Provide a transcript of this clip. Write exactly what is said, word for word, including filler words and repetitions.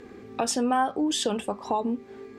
og som meget usundt for kroppen,